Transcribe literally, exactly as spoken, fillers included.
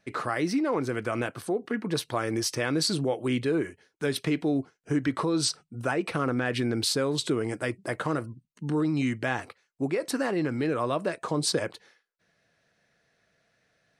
crazy. No one's ever done that before. People just play in this town. This is what we do. Those people who, because they can't imagine themselves doing it, they they kind of bring you back. We'll get to that in a minute. I love that concept.